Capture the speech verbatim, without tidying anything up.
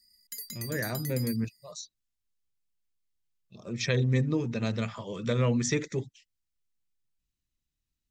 اه يا عم م- مش ناقص. شايل منه ده، انا ده انا ده أنا لو مسكته